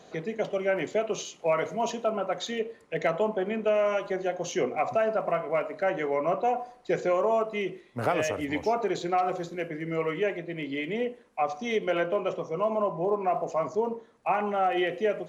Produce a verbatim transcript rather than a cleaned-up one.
Γιατί, Καστοριάννη, φέτος ο αριθμός ήταν μεταξύ εκατόν πενήντα και διακόσια. Αυτά είναι τα πραγματικά γεγονότα και θεωρώ ότι ε, ειδικότεροι συνάδελφοι στην επιδημιολογία και την υγιεινή, αυτοί μελετώντας το φαινόμενο μπορούν να αποφανθούν αν η αιτία του